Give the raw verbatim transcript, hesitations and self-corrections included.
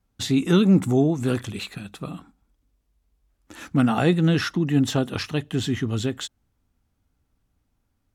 dass sie irgendwo Wirklichkeit war. Meine eigene Studienzeit erstreckte sich über sechs